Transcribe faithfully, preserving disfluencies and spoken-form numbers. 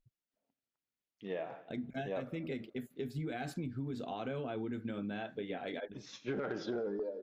Yeah. Like that, I Yep. think like if if you asked me who was Otto, I would have known that. But yeah, I, I just Sure, sure, yeah.